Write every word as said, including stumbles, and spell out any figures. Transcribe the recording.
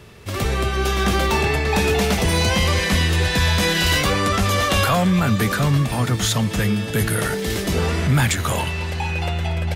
Come and become part of something bigger, magical.